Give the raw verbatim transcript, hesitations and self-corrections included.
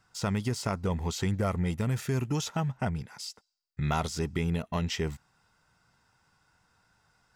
سمه صدام حسین در میدان فردوس هم همین است. مرز بین آنچه